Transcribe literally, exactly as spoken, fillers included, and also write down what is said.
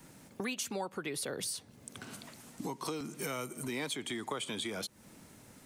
reach more producers? Well, clearly, uh, the answer to your question is yes.